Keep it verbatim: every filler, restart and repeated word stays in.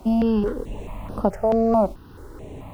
ขอโทษ